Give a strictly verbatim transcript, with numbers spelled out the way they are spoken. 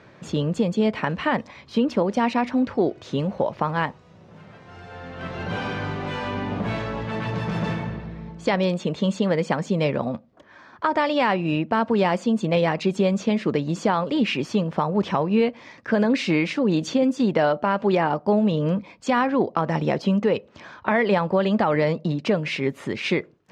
行间接谈判，寻求加沙冲突停火方案。下面请听新闻的详细内容。澳大利亚与巴布亚新几内亚之间签署的一项历史性防务条约，可能使数以千计的巴布亚公民加入澳大利亚军队，而两国领导人已证实此事。